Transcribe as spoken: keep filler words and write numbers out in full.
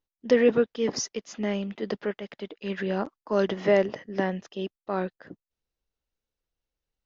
The river gives its name to the protected area called Veld Landscape Park.